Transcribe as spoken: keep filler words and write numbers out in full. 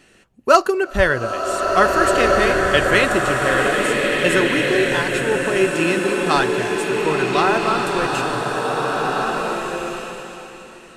Welcome to Paradise. Our first campaign, Advantage in Paradise, is a weekly actual play D and D podcast recorded live on Twitch